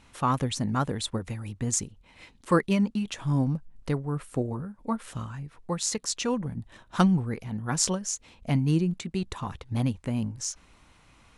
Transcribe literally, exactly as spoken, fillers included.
Fathers and mothers were very busy, for in each home there were four or five or six children, hungry and restless and needing to be taught many things.